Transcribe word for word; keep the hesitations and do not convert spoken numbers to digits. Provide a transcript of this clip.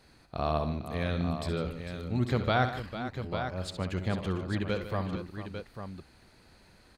Um, and uh, when we come back, we'll ask my Joe Campbell to read a bit from the read a bit from the